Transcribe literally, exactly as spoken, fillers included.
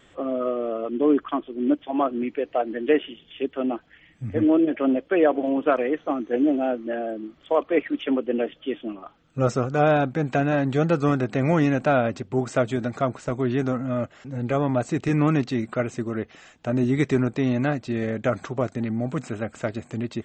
어 노이 컨서는 정말 미베다 된데시 시토나 행원에 전에 빼야봉사를 했던 전에가 소배 휴침모든 시기선라 그래서 나 벤타나 존다 존데 땡고이나 다 복사주던 감사고 예도 드라마 시티 노네지 카르시고레 단에 이게 되노 때나 제 단투바테니 몸부터 사사제테니지